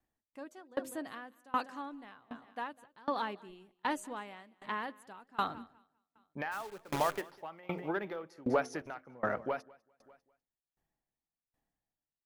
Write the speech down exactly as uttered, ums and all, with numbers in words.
Go to libsyn ads dot com now. That's L I B S Y N ads dot com. Now with the market plumbing, we're going to go to Weston Nakamura. West